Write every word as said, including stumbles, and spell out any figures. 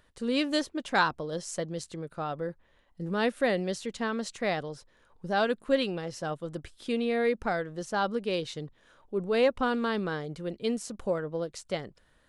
to leave this metropolis, said Mister Micawber, and my friend Mister Thomas Traddles, without acquitting myself of the pecuniary part of this obligation, would weigh upon my mind to an insupportable extent.